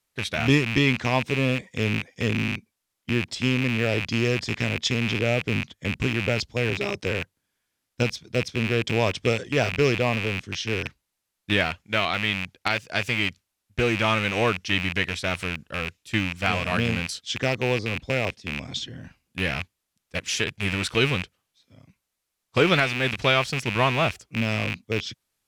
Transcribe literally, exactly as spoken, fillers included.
Just be, being confident in in your team and your idea to kind of change it up and, and put your best players out there. That's that's been great to watch. But yeah, Billy Donovan for sure. Yeah, no, I mean, I I think it, Billy Donovan or J B Bickerstaff are, are two valid yeah, I arguments. Mean, Chicago wasn't a playoff team last year. Yeah, that shit. Neither was Cleveland. So Cleveland hasn't made the playoffs since LeBron left. No, but